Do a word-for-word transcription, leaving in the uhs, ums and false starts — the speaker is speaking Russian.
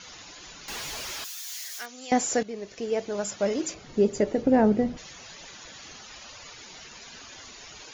А мне особенно приятно вас хвалить, ведь это правда.